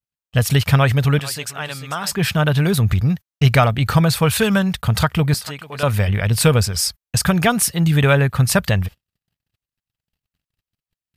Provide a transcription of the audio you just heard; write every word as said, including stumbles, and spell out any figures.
Letztlich kann euch Metrologistics eine maßgeschneiderte Lösung bieten, egal ob E-Commerce Fulfillment, Kontraktlogistik oder Value-Added Services. Es können ganz individuelle Konzepte entwickeln.